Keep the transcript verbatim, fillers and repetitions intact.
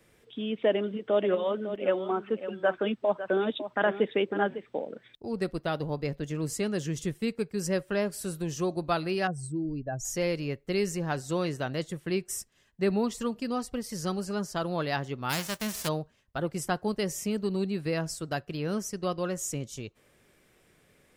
que seremos vitoriosos, é uma sensibilização importante para ser feita nas escolas. O deputado Roberto de Lucena justifica que os reflexos do jogo Baleia Azul e da série treze Razões da Netflix demonstram que nós precisamos lançar um olhar de mais atenção para o que está acontecendo no universo da criança e do adolescente.